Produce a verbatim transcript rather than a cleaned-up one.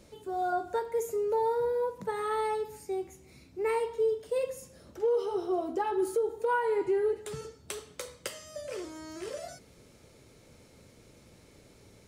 Four buckets more, five, six, Nike kicks. Whoa, that was so fire, dude.